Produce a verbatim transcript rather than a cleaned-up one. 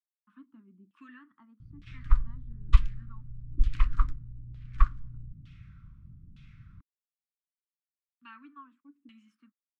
En fait, t'avais des colonnes avec chaque personnage euh, dedans. Bah oui, non, mais je crois que ça n'existe pas.